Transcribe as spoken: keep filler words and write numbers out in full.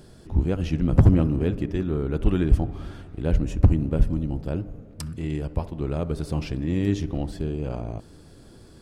Couvert et j'ai lu ma première nouvelle qui était le, La Tour de l'éléphant. Et là, je me suis pris une baffe monumentale. Et à partir de là, bah, ça s'est enchaîné. J'ai commencé à